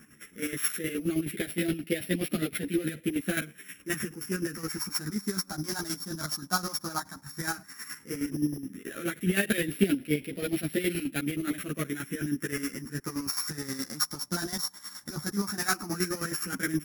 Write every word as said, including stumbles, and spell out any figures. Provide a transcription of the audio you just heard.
Es eh, una unificación que hacemos con el objetivo de optimizar la ejecución de todos esos servicios, también la medición de resultados, toda la capacidad, eh, la actividad de prevención que, que podemos hacer y también una mejor coordinación entre, entre todos eh, estos planes. El objetivo general, como digo, es la prevención